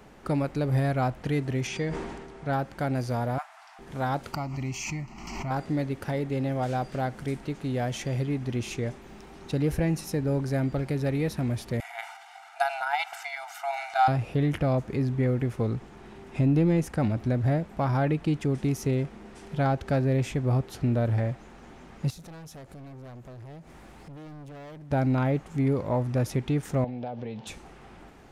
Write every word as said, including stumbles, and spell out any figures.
का मतलब है रात्रि दृश्य, रात का नज़ारा। रात का दृश्य, रात में दिखाई देने वाला प्राकृतिक या शहरी दृश्य। चलिए फ्रेंड्स, इसे दो एग्जाम्पल के ज़रिए समझते हैं। The night view from the hill top is beautiful. Hindi में इसका मतलब है पहाड़ी की चोटी से रात का दृश्य बहुत सुंदर है। इसी तरह सेकंड एग्जाम्पल है we enjoyed the night view of the city from the bridge.